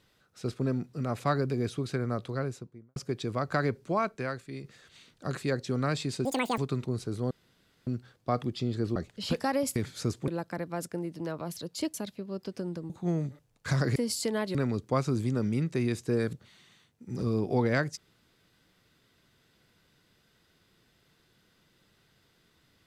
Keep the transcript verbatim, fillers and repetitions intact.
să spunem, în afară de resursele naturale, să primească ceva care poate ar fi, ar fi acționat și să fi avut într-un sezon patru cinci rezultate. Și care este să spun, la care v-ați gândit dumneavoastră? Ce s-ar fi putut întâmpla? Cu care scenariu poate să-ți vină în minte este uh, o reacție